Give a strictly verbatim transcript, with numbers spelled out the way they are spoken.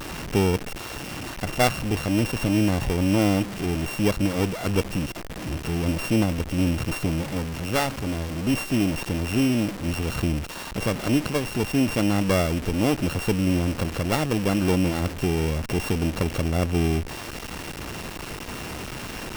הפך בחמש השנים האחרונות לשיח מאוד עדתי. הנושאים העדתיים נכנסים מאוד חזק, כלומר ביביסטים, אשכנזים, מזרחים. עכשיו, אני כבר שלושים שנה בעיתונות, מחסה בעניין כלכלה, אבל גם לא מעט הקשר בין כלכלה ו...